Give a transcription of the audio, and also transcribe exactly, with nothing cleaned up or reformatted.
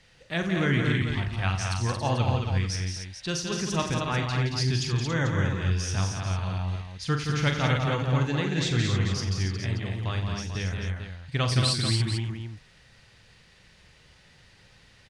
Everywhere you get your podcasts, we're all over the place. Just look us up in iTunes, Stitcher, wherever it is, SoundCloud. Search for Trek dot F M or the name of the show you want to listen to, and you'll find us there. You can also stream